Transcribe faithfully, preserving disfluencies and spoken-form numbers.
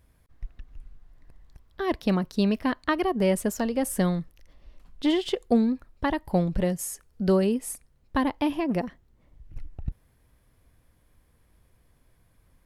A Arkema Química agradece a sua ligação. Digite um para compras, dois para R H.